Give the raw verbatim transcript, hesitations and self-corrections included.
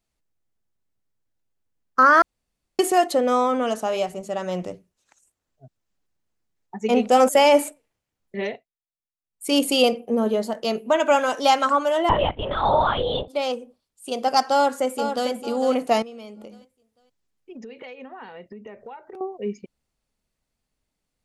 Ah, dieciocho no, no lo sabía, sinceramente. Así que, Entonces, ¿eh? sí, sí, en- no, yo, sa- em, bueno, pero no, le, más o menos le había atinado ahí entre ciento catorce, ciento veintiuno, está en mi mente. Sí, estuviste ahí nomás, estuviste a cuatro y